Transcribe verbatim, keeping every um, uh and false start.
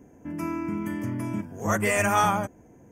Working hard.